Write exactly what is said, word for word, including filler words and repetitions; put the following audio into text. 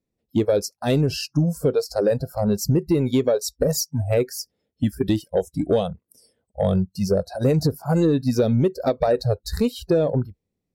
jeweils eine Stufe des Talente-Funnels mit den jeweils besten Hacks hier für dich auf die Ohren. Und dieser Talente-Funnel, dieser Mitarbeiter-Trichter, um die